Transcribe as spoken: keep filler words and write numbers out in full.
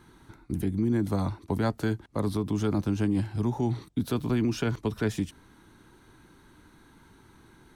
Dwie gminy, dwa powiaty, bardzo duże natężenie ruchu. I co tutaj muszę podkreślić?